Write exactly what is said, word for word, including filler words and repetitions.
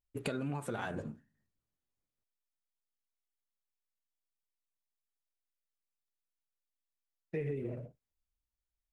بيتكلموها في العالم. ايه هي؟